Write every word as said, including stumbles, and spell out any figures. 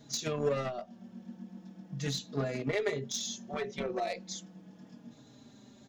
to uh, display an image with your light.